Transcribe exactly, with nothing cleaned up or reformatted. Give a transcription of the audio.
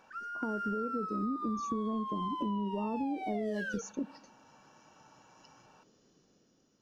called Waverden in Sri Lanka in Nuwara Eliya district.